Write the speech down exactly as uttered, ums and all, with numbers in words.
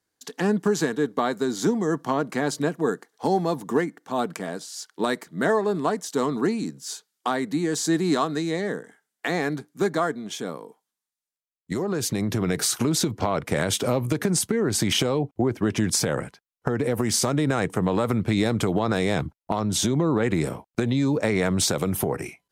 and presented by the Zoomer Podcast Network, home of great podcasts like Marilyn Lightstone Reads, Idea City on the Air, and The Garden Show. You're listening to an exclusive podcast of The Conspiracy Show with Richard Syrett. Heard every Sunday night from eleven p.m. to one a.m. on Zoomer Radio, the new A M seven forty.